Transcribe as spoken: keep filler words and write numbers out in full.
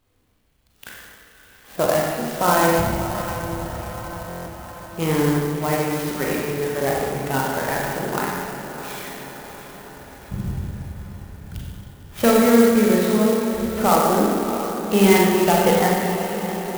So X is five and Y is three. Remember that's what we got for X and Y. So here's the original problem, and we got the X